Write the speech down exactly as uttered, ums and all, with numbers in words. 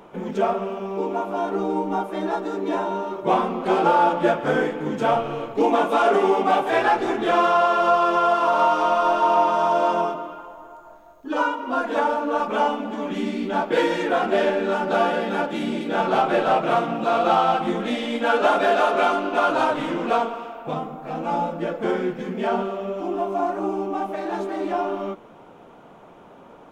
Kuja, kumafaruma fait la dunya. Wankala bien peu kuja, kumafaruma fait la dunya. La Mariana Brandulina, Piranella, dai latina, la bella branda, la violina, la bella branda, la viola. Wankala bien peu dunya, kumafaruma fait la sveglia.